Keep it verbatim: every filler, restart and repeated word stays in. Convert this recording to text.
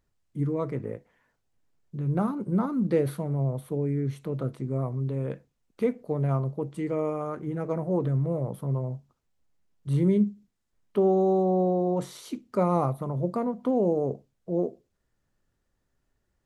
いるわけで、で、なん、なんでそのそういう人たちがで結構ねあのこちら田舎の方でもその自民党しかその他の党を